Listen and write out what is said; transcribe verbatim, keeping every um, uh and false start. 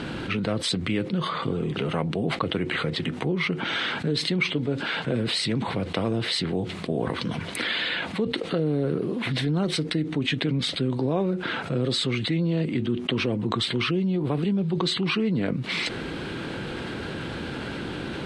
дожидаться бедных или рабов, которые приходили позже, с тем, чтобы всем хватало всего поровну. Вот в двенадцатой по четырнадцатую главы рассуждения идут тоже о богослужении. Во время богослужения